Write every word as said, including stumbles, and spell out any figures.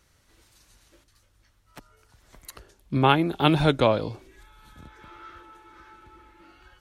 Mae'n anhygoel.